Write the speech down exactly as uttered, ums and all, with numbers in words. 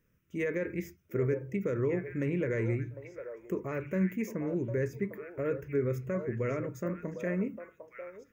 कि अगर इस प्रवृत्ति पर रोक नहीं लगाई गई तो आतंकी समूह वैश्विक अर्थव्यवस्था को बड़ा नुकसान पहुंचाएंगे।